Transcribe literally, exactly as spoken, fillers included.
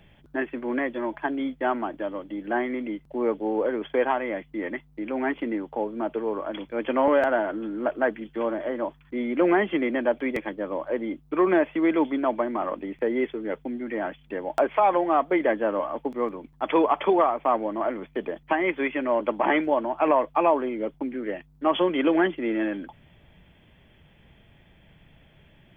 နိုင်စင်ပူနဲ့ကျွန်တော်ခန်းဒီကြားမှာကြတော့ဒီ line လေးတွေကိုယ့်ကိုအဲ့လိုဆွဲထားတဲ့ရရှိရလေဒီလုပ်ငန်းရှင်တွေကိုခေါ်ပြီးမှတို့တော့အဲ့လိုကျွန်တော်တို့အဲ့ဒါလိုက်ပြီးပြောတယ်အဲ့တော့ဒီလုပ်ငန်းရှင်တွေနဲ့တွေ့တဲ့ခါကျတော့အဲ့ဒီတို့နဲ့စီဝေးလုပ်ပြီးနောက်ပိုင်းမှာတော့ဒီဆယ်ရေးဆိုပြီးကွန်ပျူတာရှိတယ်ပေါ့အစလုံးကပိတ်တာကြတော့အခုပြောလို့အထုအထုကအစပေါ့နော်အဲ့လိုစစ်တယ်ဆိုင်းဆိုရှင်တော့တပိုင်းပေါ့နော်အဲ့လောက်အဲ့လောက်လေးပဲကွန်ပျူတာနောက်ဆုံးဒီလုပ်ငန်းရှင်တွေနဲ့